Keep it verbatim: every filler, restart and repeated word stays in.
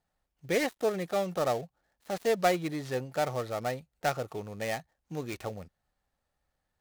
बे स्ट'रनि काउन्टाराव सासे बायगिरिजों गारहरजानाय दाखोरखौ नुनाया मुगैथावमोन!